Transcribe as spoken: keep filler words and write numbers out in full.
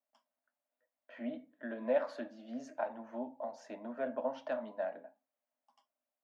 Puis, le nerf se divise à nouveau en ses nouvelles branches terminales.